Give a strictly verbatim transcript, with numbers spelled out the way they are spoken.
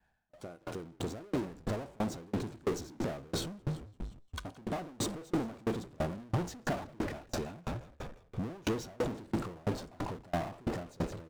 To zariadenie, telefón sa identifikuje cez í pé adresu a tým pádom spôsobom, aký je to spravené, hocika aplikácia môže sa identifikovať ako tá aplikácia, ktorá